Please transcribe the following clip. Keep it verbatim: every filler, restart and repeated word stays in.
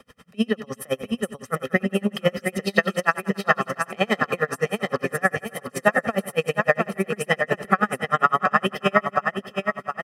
Beatable say, Beatable from premium gifts to showstopping showers and irresistible dessert. Start by saving thirty-three percent of the prime on all body care, body care, body